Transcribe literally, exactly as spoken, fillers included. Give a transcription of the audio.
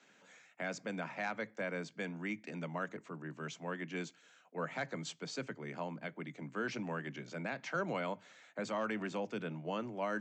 has been the havoc that has been wreaked in the market for reverse mortgages, or HECM specifically, home equity conversion mortgages. And that turmoil has already resulted in one large